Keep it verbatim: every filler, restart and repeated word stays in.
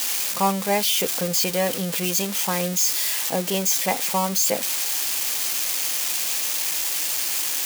Congress should consider increasing fines against platforms that